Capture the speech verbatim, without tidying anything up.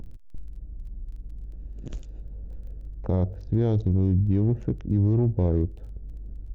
как связывают девушек и вырубают.